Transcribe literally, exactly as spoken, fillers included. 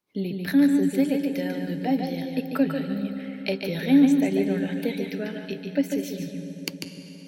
Les princes électeurs de Bavière et Cologne étaient réinstallés dans leurs territoires et possessions.